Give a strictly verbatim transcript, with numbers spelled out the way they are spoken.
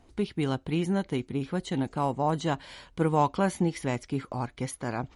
bila priznata i prihvaćena kao vođa prvoklasnih svetskih orkestara.